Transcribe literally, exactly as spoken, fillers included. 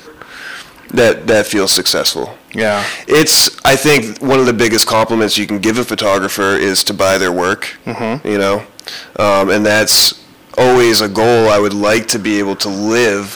that that feels successful. Yeah. It's, I think, one of the biggest compliments you can give a photographer is to buy their work, mm-hmm. you know, um, and that's always a goal I would like to be able to live